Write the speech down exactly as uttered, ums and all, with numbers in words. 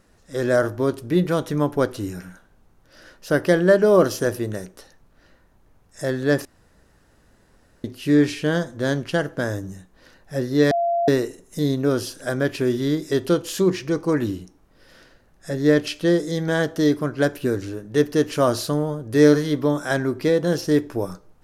eller bot bin gentiment poitir. Sakella lor safinet. Elle Kjöchen den Charpagne. Elle y a inos amatchoyi et tot souche de colis. Elle y a acheté imaté contre la pioche, des petites chansons, des ribons à nouquet dans ses poids.